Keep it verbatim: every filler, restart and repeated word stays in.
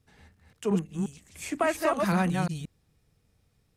좀 휘발성 강한 일이